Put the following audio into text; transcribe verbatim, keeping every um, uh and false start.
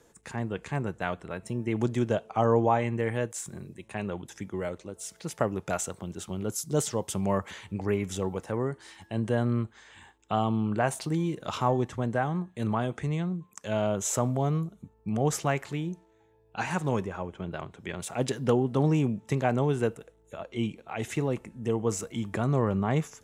kind of kind of doubt it. I think they would do the R O I in their heads, and they kind of would figure out, let's let's probably pass up on this one. Let's let's drop some more Graves or whatever. And then um, lastly, how it went down, in my opinion, uh, someone most likely, I have no idea how it went down, to be honest. I just, the, the only thing I know is that uh, a, I feel like there was a gun or a knife